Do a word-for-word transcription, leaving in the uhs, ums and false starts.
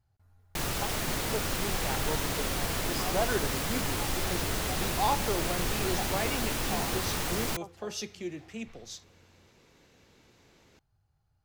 This letter to the Hebrews, because the author, when he is writing it to this group of persecuted peoples,